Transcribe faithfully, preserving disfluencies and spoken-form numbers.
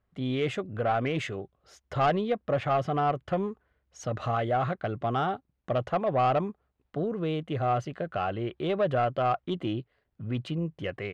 तीयेषु ग्रामेषु स्थानीयप्रशासनार्थं सभायाः कल्पना प्रथमवारं पूर्वेतिहासिककाले एव जाता इति विचिन्त्यते।